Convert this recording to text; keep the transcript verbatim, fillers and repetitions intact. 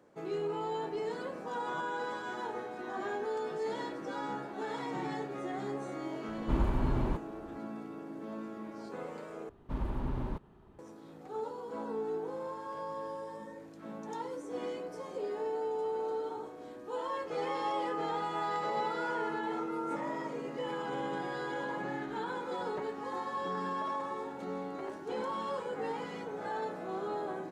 You are beautiful. I will lift up my hands and sing. Oh, I sing to you, forgiver, Savior. I'm overcome with your great love for me.